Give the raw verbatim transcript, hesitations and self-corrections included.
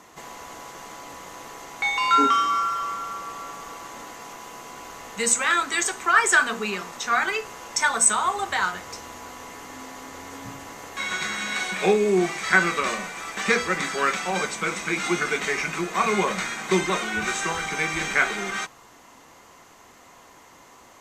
This round, there's a prize on the wheel. Charlie, tell us all about it. Oh, Canada! Get ready for an all-expense-paid winter vacation to Ottawa, the lovely and historic Canadian capital.